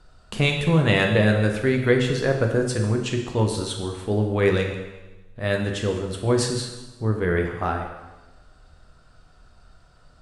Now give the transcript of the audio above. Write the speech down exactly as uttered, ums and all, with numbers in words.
came to an end, and the three gracious epithets in which it closes were full of wailing, and the children's voices were very high.